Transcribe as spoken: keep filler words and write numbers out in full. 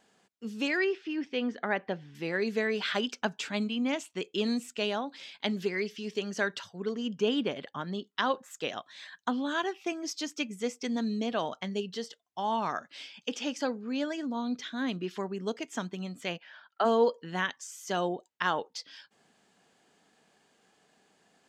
Very few things are at the very, very height of trendiness, the in scale, and very few things are totally dated on the out scale. A lot of things just exist in the middle and they just are. It takes a really long time before we look at something and say, oh, that's so out.